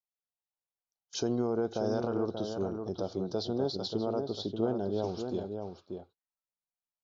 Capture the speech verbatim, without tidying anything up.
Soinu oreka ederra lortu zuen, eta fintasunez azpimarratu zituen area guztiak.